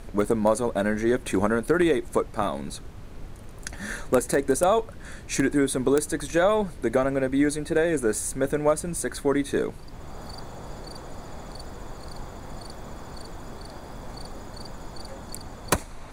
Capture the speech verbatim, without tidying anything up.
with a muzzle energy of two hundred thirty-eight foot-pounds. Let's take this out, shoot it through some ballistics gel. The gun I'm going to be using today is the Smith and Wesson six forty-two.